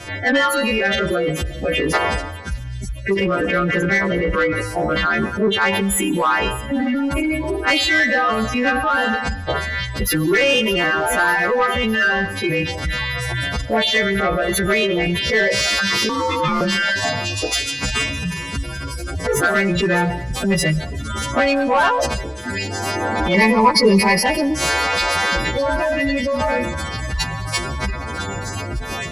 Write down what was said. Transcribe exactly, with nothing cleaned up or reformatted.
And they also give you extra blades, which is because they love the drone, because apparently they break all the time, which I can see why. I sure don't. You have fun. It's raining outside. We're watching uh, T V. Watch every show, but it's raining. I can hear it. It's not raining too bad. Let me see. Raining well? You're not gonna watch it in five seconds.